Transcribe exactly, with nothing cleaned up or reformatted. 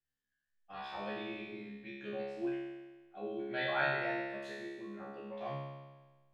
آه، حوالي مية جرام فول، أو ما يعادل يعني خمسة كيلو فول من عند المطعم.